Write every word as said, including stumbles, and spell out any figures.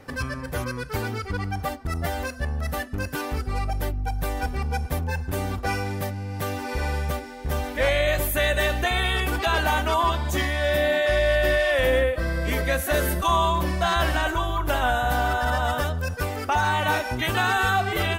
Que se detenga la noche y que se esconda la luna para que nadie